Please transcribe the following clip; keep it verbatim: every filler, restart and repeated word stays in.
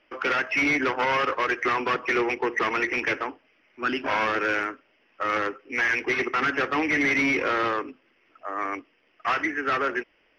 कराची, लाहौर और इस्लामाबाद के लोगों को अस्सलाम वालेकुम कहता हूँ। और आ, मैं उनको ये बताना चाहता हूँ कि मेरी आधी से ज्यादा